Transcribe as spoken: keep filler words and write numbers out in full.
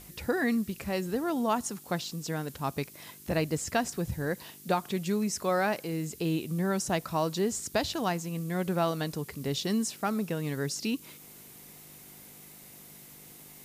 turn because there were lots of questions around the topic that I discussed with her. Doctor Julie Skora is a neuropsychologist specializing in neurodevelopmental conditions from McGill University.